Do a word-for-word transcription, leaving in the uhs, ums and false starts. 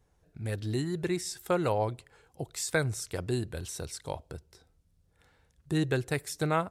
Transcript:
med Libris förlag och Svenska Bibelsällskapet. Bibeltexterna